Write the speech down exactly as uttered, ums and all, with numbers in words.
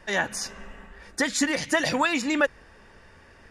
تشري حتى الحوايج اللي ما